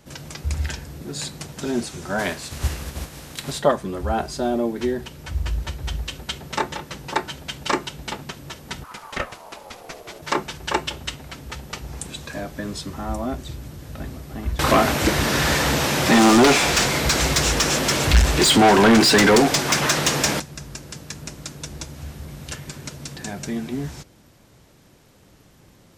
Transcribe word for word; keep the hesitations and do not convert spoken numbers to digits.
Let's put in some grass. Let's start from the right side over here. Just tap in some highlights. I think my paint's quite thin enough. Get some more linseed oil. Tap in here.